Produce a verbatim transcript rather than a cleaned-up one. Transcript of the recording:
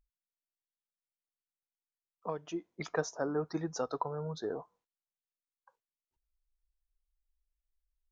Oggi il castello è utilizzato come museo.